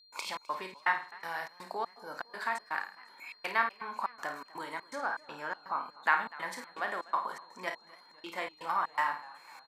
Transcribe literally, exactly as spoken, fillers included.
thị trường của Việt Nam, uh, Trung Quốc rồi các nước khác chẳng hạn. Cái năm khoảng tầm mười năm trước ạ, mình nhớ là khoảng tám năm trước thì bắt đầu họ của Nhật thì thầy nó hỏi là